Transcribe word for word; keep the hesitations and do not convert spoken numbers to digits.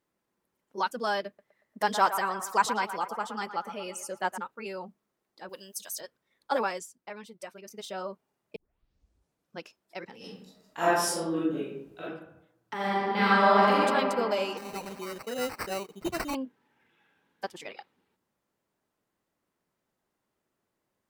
Lots of blood, gunshot sounds, flashing lights, lots of flashing lights, lots of haze. So if that's not for you, I wouldn't suggest it. Otherwise, everyone should definitely go see the show. Like, every penny. Absolutely. Okay. And now I think it's time to go away if you don't want to hear the spoilers. So if you keep listening, that's what you're gonna get.